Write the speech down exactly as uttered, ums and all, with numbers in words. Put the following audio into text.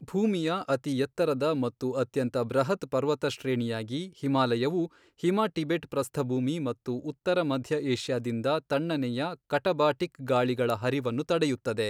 ಭೂಮಿಯ ಅತಿ ಎತ್ತರದ ಮತ್ತು ಅತ್ಯಂತ ಬೃಹತ್ ಪರ್ವತಶ್ರೇಣಿಯಾಗಿ, ಹಿಮಾಲಯವು ಹಿಮ ಟಿಬೆಟ್ ಪ್ರಸ್ಥಭೂಮಿ ಮತ್ತು ಉತ್ತರ ಮಧ್ಯ ಏಷ್ಯಾದಿಂದ ತಣ್ಣನೆಯ ಕಟಬಾಟಿಕ್ ಗಾಳಿಗಳ ಹರಿವನ್ನು ತಡೆಯುತ್ತದೆ.